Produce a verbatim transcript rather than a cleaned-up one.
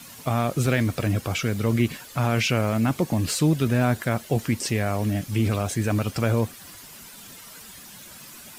a zrejme pre neho pašuje drogy, až napokon súd Deáka oficiálne vyhlási za mŕtvého.